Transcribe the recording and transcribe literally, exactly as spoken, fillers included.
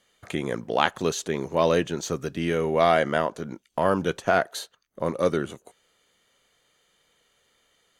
and blacklisting while agents of the D O I mounted armed attacks on others.